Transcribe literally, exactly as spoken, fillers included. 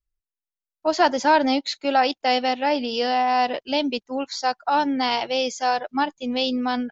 Osade Saarne üks küla, Ita Ever, Raili Jõeäär, Lembit, Ulfsak, Anne Veesaar, Martin Veinmann,